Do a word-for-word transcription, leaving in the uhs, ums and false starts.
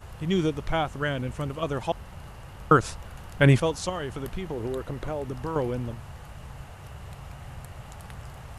He knew that the path ran in front of other halls of Earth, and he felt sorry for the people who were compelled to burrow in them.